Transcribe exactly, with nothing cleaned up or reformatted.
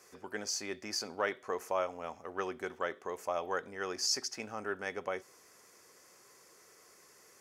We're going to see a decent write profile, well, a really good write profile. We're at nearly sixteen hundred megabytes.